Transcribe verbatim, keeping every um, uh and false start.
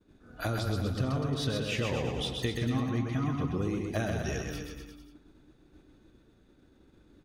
As the Vitali set shows, it cannot be countably additive.